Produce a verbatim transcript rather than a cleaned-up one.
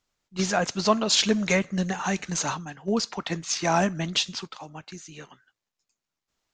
Diese als besonders schlimm geltenden Ereignisse haben ein hohes Potenzial, Menschen zu traumatisieren.